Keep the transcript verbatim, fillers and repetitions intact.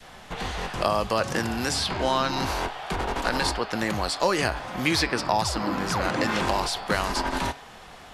Uh, but in this one, I missed what the name was. Oh yeah, music is awesome in these uh, in the boss rounds.